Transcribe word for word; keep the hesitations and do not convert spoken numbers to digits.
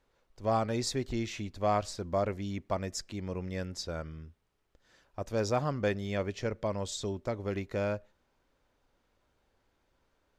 Tvá nejsvětější tvář se barví panickým ruměncem. A tvé zahambení a vyčerpanost jsou tak veliké,